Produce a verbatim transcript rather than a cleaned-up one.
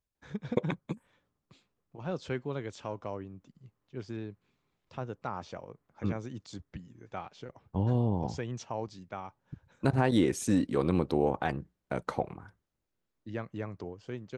我还有吹过那个超高音笛，就是它的大小好嗯，像是一支笔的大小，哦，声音超级大，那它也是有那么多按呃孔嘛？一样一样多，所以你就